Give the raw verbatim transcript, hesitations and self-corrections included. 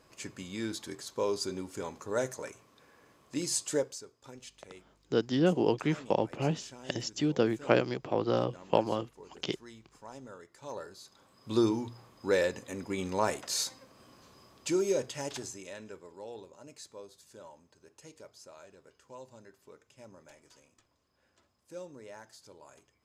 should be used to expose the new film correctly. These strips of punch tape. The dealer will agree for our price and steal the required milk powder from a bucket. Three primary colors: blue, red, and green lights. Julia attaches the end of a roll of unexposed film to the take-up side of a twelve hundred foot camera magazine. Film reacts to light